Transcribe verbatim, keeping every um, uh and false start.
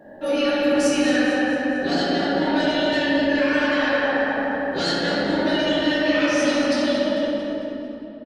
في أنفسنا ولن نقوم لله تعالى ولن نقوم لله عز وجل